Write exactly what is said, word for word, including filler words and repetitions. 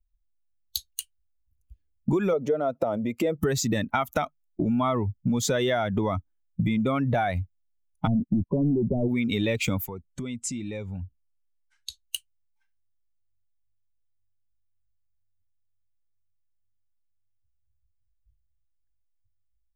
Goodluck Jonathan became president after Umaru Musa Yar'Adua bin don die and e come later win election for twenty eleven.